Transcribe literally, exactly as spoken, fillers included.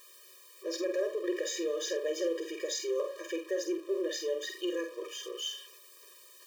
L'esmentada publicació serveix de notificació a efectes d'impugnacions i recursos.